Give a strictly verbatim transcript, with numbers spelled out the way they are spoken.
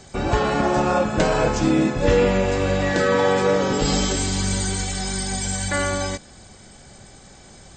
Palavra de Deus.